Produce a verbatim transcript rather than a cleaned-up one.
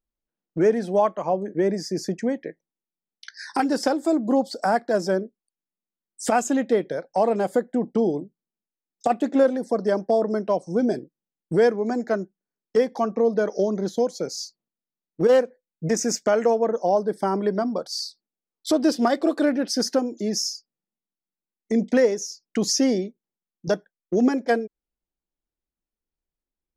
where is what, how, where is he situated. And the self-help groups act as an facilitator or an effective tool, particularly for the empowerment of women, where women can take control their own resources, where this is spelled over all the family members. So this microcredit system is in place to see that women can